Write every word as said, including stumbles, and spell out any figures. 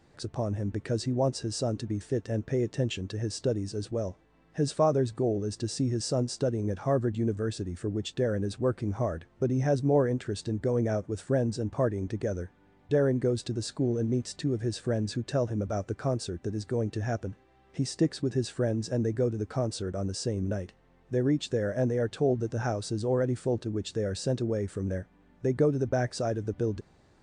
upon him because he wants his son to be fit and pay attention to his studies as well. His father's goal is to see his son studying at Harvard University, for which Darren is working hard, but he has more interest in going out with friends and partying together. Darren goes to the school and meets two of his friends who tell him about the concert that is going to happen. He sticks with his friends and they go to the concert on the same night. They reach there and they are told that the house is already full, to which they are sent away from there. They go to the backside of the building.